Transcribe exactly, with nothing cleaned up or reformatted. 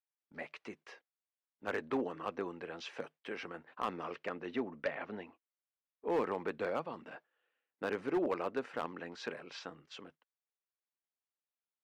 mäktigt, när det dånade under ens fötter som en annalkande jordbävning. Öronbedövande, när det vrålade fram längs rälsen som ett